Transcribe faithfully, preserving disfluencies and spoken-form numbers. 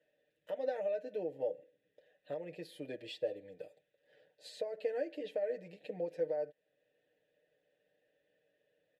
اما در حالت دوم، همونی که سود بیشتری میداد، ساکنهای کشورهای دیگه که متوجه